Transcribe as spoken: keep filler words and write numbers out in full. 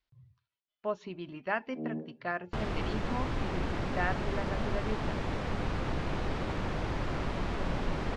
Posibilidad de practicar senderismo y disfrutar de la naturaleza.